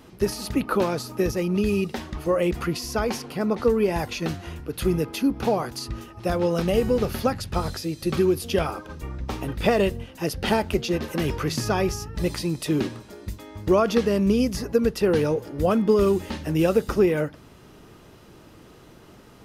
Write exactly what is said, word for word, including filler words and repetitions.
This is because there's a need for a precise chemical reaction between the two parts that will enable the Flexpoxy to do its job. And Pettit has packaged it in a precise mixing tube. Roger then kneads the material, one blue and the other clear,